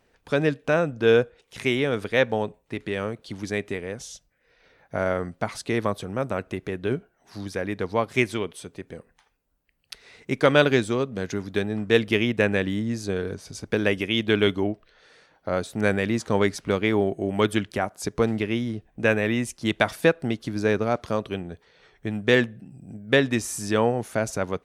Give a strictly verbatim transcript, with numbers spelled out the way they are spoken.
Prenez le temps de créer un vrai bon T P un qui vous intéresse euh, parce qu'éventuellement, dans le T P deux, vous allez devoir résoudre ce T P un. Et comment le résoudre? Bien, je vais vous donner une belle grille d'analyse. Euh, ça s'appelle la grille de Legault. Euh, c'est une analyse qu'on va explorer au, au module quatre. Ce n'est pas une grille d'analyse qui est parfaite, mais qui vous aidera à prendre une, une belle, belle décision face à votre